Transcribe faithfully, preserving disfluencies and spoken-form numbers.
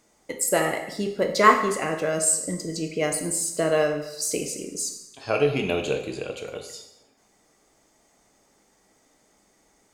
it's that he put Jackie's address into the G P S instead of Stacy's. How did he know Jackie's address?